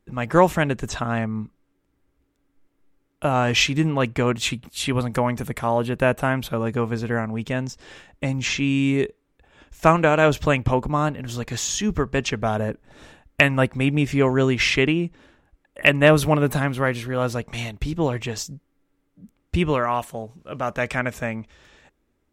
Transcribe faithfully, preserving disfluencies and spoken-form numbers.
my girlfriend at the time, uh, she didn't like go to, she, she wasn't going to the college at that time. So I like go visit her on weekends, and she found out I was playing Pokemon and was like a super bitch about it and like made me feel really shitty. And that was one of the times where I just realized like, man, people are just, people are awful about that kind of thing.